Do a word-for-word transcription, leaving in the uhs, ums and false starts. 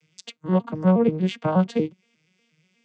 Rock and Roll English Party.